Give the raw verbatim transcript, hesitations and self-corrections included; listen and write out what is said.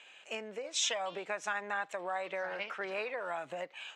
in this show, because I'm not the writer right. or creator of it,